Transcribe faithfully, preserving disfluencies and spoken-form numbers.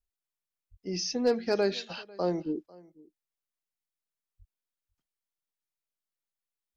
Yessen amek ara yecḍeḥ tango.